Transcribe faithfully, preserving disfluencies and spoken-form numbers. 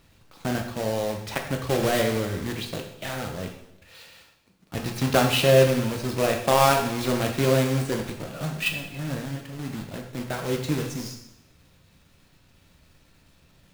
clinical, technical way where you're just like, yeah, like, I did some dumb shit, and this is what I thought, and these are my feelings, and people are like, oh shit, yeah, I totally do. I think that way too. This is